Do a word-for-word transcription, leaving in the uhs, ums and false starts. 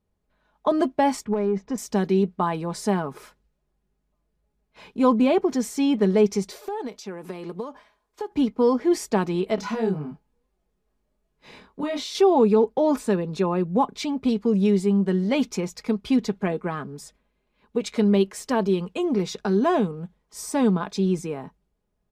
on the best ways to study by yourself. You'll be able to see the latest furniture available for people who study at home. We're sure you'll also enjoy watching people using the latest computer programs, which can make studying English alone so much easier.